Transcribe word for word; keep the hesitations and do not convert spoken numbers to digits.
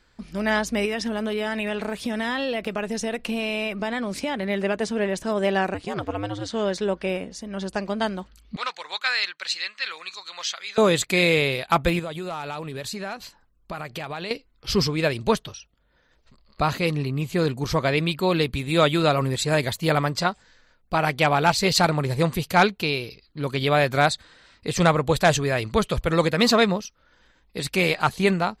Unas medidas, hablando ya a nivel regional, que parece ser que van a anunciar en el debate sobre el estado de la región, o por lo menos eso es lo que nos están contando. Bueno, por boca del presidente lo único que hemos sabido es que ha pedido ayuda a la universidad para que avale su subida de impuestos. Paje, en el inicio del curso académico, le pidió ayuda a la Universidad de Castilla-La Mancha para que avalase esa armonización fiscal que lo que lleva detrás es una propuesta de subida de impuestos. Pero lo que también sabemos es que Hacienda